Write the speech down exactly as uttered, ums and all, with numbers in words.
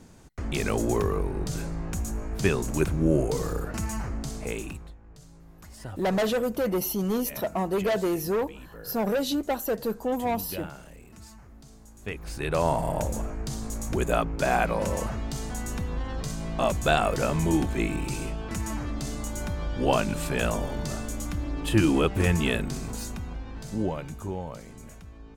In a world filled with war, hate. La majorité des sinistres en dégâts des eaux sont régis par cette convention. Fix it all with a battle about a movie. One film, two opinions, one coin.